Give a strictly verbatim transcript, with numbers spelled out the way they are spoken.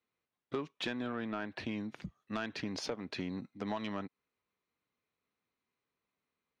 Built January nineteenth, nineteen seventeen, the monument